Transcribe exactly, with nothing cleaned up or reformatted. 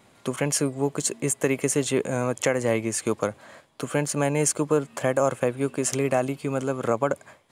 तो फ्रेंड्स वो कुछ इस तरीके से चढ़ जाएगी इसके ऊपर। तो फ्रेंड्स मैंने इसके ऊपर थ्रेड और फेविक्विक इसलिए डाली कि मतलब रबड़